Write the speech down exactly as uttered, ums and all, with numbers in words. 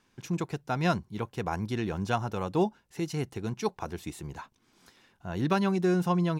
충족했다면 이렇게 만기를 연장하더라도 세제 혜택은 쭉 받을 수 있습니다. 일반형이든 서민형